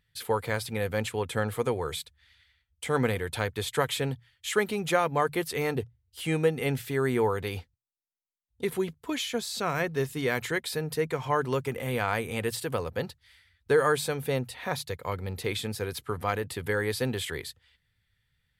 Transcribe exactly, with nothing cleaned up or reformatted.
is forecasting an eventual turn for the worst. Terminator-type destruction, shrinking job markets, and human inferiority. If we push aside the theatrics and take a hard look at A I and its development, there are some fantastic augmentations that it's provided to various industries.